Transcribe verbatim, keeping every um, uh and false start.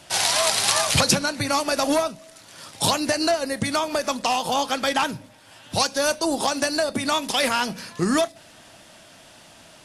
เพราะฉะนั้นพี่น้องไม่ต้องห่วงคอนเทนเนอร์นี่พี่น้องไม่ต้องต่อคอกันไปดันพอเจอตู้คอนเทนเนอร์พี่น้องถอยห่างรถ